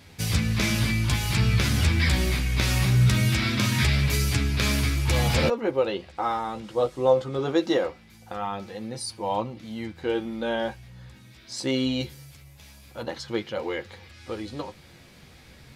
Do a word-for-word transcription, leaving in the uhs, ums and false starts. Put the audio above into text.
Hello everybody and welcome along to another video, and in this one you can uh, see an excavator at work, but he's not